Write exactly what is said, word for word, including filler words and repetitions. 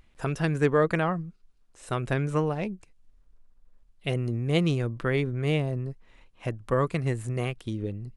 Sometimes a broken arm, sometimes a leg. And many a brave man had broken his neck even